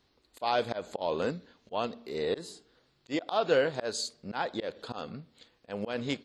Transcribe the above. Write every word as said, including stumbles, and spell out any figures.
Five have fallen. One is. The other has not yet come. And when he